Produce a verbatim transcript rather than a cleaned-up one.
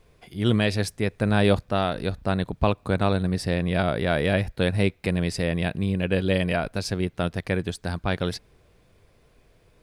ilmeisesti, että nämä johtaa, johtaa niin kuin palkkojen alenemiseen ja, ja, ja ehtojen heikkenemiseen ja niin edelleen, ja tässä viittaa nyt ehkä erityisesti tähän paikalliseen